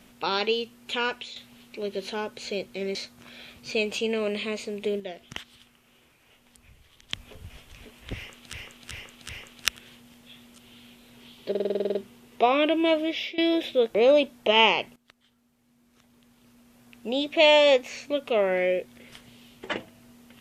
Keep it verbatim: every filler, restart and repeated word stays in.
body tops, like the top, and it's Santino, and it has him doing that. The bottom of his shoes look really bad. Knee pads look alright.